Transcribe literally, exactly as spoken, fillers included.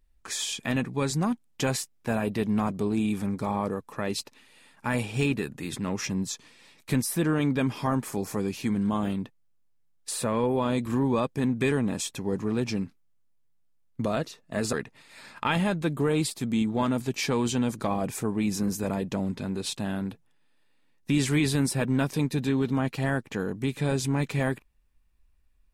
And it was not just that I did not believe in God or Christ. I hated these notions, considering them harmful for the human mind. So I grew up in bitterness toward religion. But, as I heard, I had the grace to be one of the chosen of God for reasons that I don't understand. These reasons had nothing to do with my character, because my character